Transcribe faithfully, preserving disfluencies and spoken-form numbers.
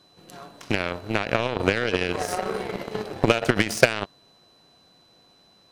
No, not, oh, there it is. Well, that would be sound.